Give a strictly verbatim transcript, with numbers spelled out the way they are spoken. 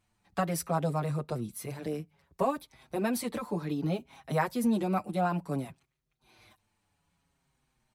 Tady skladovali hotový cihly. Pojď, vemem si trochu hlíny a já ti z ní doma udělám koně.